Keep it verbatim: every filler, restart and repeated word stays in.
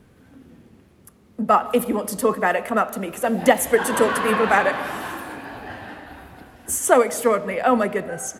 But if you want to talk about it, come up to me, because I'm desperate to talk to people about it. So extraordinary. Oh my goodness.